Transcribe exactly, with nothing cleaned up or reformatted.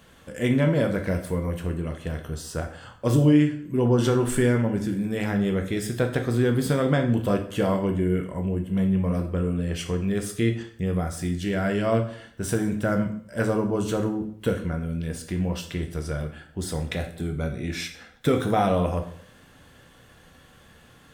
Engem érdekelt volna, hogy hogy rakják össze. Az új robotzsaru film, amit néhány éve készítettek, az ugye viszonylag megmutatja, hogy ő amúgy mennyi maradt belőle és hogy néz ki, nyilván cé gé í-jal, de szerintem ez a robotzsaru tök menőn néz ki most kétezer-huszonkettőben is. Tök vállalhat